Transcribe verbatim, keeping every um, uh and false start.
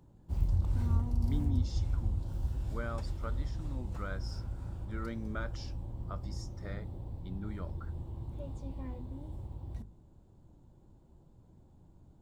Minishku wears traditional dress during much of his stay in New York.